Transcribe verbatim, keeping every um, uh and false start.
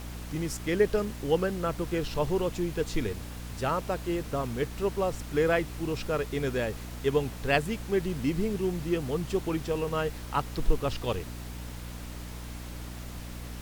তিনি skeleton woman নাটকের সহ-রচয়িতা ছিলেন, যা তাকে দ্য মেট্রোপ্লাস প্লেরাইট পুরস্কার এনে দেয় এবং ট্র্যাজিকমেডি লিভিং রুম দিয়ে মঞ্চ পরিচালনায় আত্মপ্রকাশ করেন।